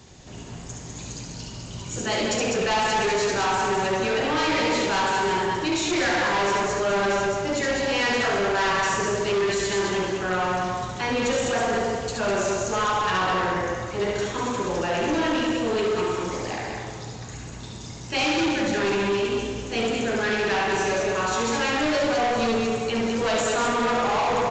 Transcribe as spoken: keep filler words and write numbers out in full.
So that you take the best of your Shavasana with you. And while you're in Shavasana, make sure your eyes are closed, that your hands are relaxed so the fingers gently curl, and you just let the toes flop outward in a comfortable way. You want to be fully comfortable there. Thank you for joining me. Thank you for learning about these yoga postures, and I really hope you employ some or all